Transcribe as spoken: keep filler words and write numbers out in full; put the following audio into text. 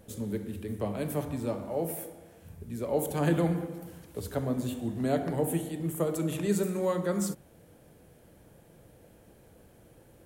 Das ist nun wirklich denkbar einfach, diese, Auf, diese Aufteilung. Das kann man sich gut merken, hoffe ich jedenfalls. Und ich lese nur ganz